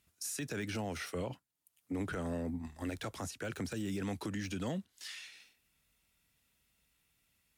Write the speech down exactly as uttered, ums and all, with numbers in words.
c'est avec Jean Rochefort, donc en, en acteur principal. Comme ça, il y a également Coluche dedans.